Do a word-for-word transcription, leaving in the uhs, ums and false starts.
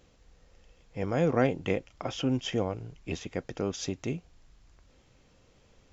Am I Right that Asuncion IS A Capital City